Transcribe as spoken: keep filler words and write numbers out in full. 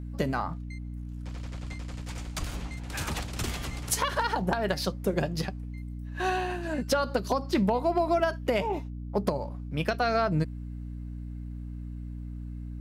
ってんな。ちゃあ、ダメだ、ショットガンじゃ。ちょっとこっちボコボコだって。おっと、味方がぬ、